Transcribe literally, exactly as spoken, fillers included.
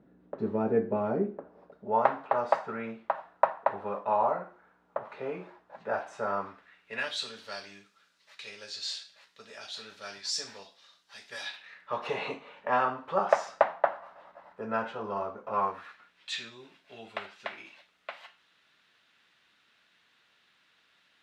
divided by one plus three over r. Okay, that's um, in absolute value. Okay, let's just put the absolute value symbol like that. Okay, um, plus the natural log of two over three.